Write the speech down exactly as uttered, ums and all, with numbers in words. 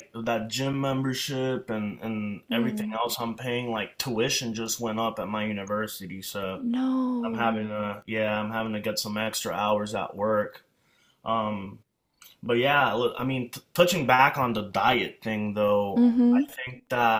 that gym membership and, and everything mm. else I'm paying, like tuition just went up at my university. So no. I'm having to, yeah, I'm having to get some extra hours at work. Um, but yeah, look, I mean, t- touching back on the diet thing though, mm-hmm. I think that